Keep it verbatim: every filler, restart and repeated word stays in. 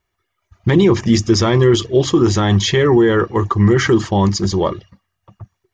Many of these designers also design shareware or commercial fonts as well.